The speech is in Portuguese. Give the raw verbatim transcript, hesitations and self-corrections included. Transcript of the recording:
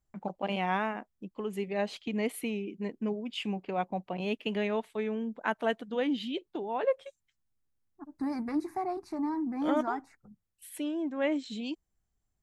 acompanhar. Inclusive, acho que nesse, ne- no último que eu acompanhei, quem ganhou foi um atleta do Egito. Olha que. Bem diferente, né? Bem Ah, exótico. sim, do Egito.